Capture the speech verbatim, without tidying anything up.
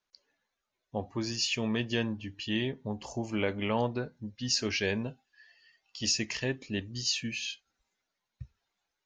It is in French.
En position médiane du pied, on trouve la glande bysogène, qui sécrète les byssus.